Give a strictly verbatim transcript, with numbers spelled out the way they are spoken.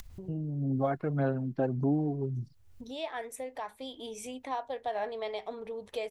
Watermelon, तरबूज। ये answer काफी इजी था, पर पता नहीं मैंने अमरूद कैसे